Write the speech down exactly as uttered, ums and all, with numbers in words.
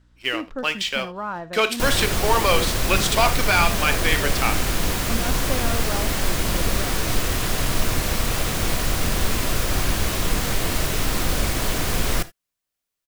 here on the Plank Show. Coach, first and foremost, let's talk about my favorite topic. Unless they are well.